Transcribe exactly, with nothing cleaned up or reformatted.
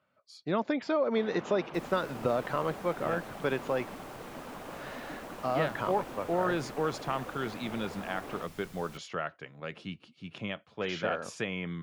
You don't think so? I mean, it's like it's not the comic book arc, but it's like a yeah, comic or, book or arc. is or is Tom Cruise even as an actor a bit more distracting? Like he he can't play sure. that same